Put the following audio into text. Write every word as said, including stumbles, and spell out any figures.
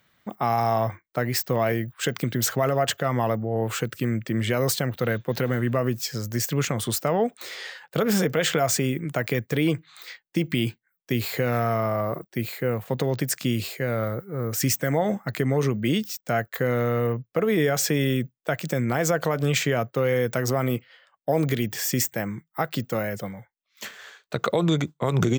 a takisto aj všetkým tým schvaľovačkám alebo všetkým tým žiadosťam, ktoré potrebujeme vybaviť s distribučnou sústavou. Teraz by sme si prešli asi také tri typy tých, tých fotovoltických systémov, aké môžu byť. Tak prvý je asi taký ten najzákladnejší a to je tzv. On-grid systém. Aký to je to? No? Tak on-grid